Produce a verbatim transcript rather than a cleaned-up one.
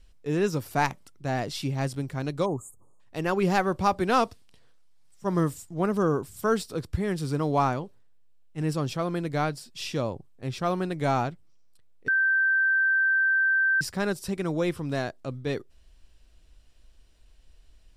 it is a fact that she has been kind of ghost. And now we have her popping up from her one of her first appearances in a while, and is on Charlamagne the God's show. And Charlamagne the God is kind of taken away from that a bit.